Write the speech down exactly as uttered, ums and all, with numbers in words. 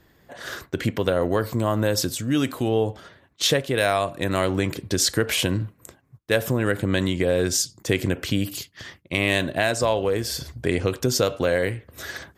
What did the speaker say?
the people that are working on this. It's really cool. Check it out in our link description. Definitely recommend you guys taking a peek. And as always, they hooked us up, Larry.